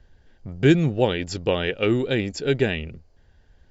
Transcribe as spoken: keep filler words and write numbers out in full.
Bin white by oh eight again.